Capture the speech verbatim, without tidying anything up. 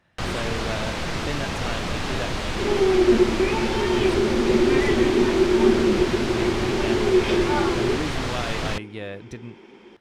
So uh, in that time they did actually and the reason why I uh, didn't